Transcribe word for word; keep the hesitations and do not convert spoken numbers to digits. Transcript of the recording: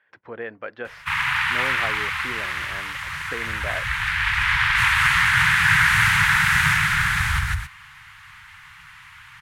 to put in, but just knowing how you were feeling and explaining that.